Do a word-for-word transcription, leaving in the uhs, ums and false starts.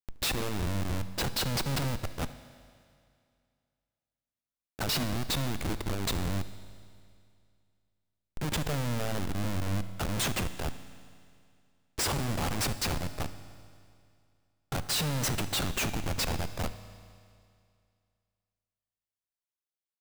시의 영혼이 차츰 성장해갔다. 다시 일진에게 돌아올 적은 호주당과 눈물은 방숙이었다. 서로 말을 섞지 않았다. 아침 인사조차 주고받지 않았다.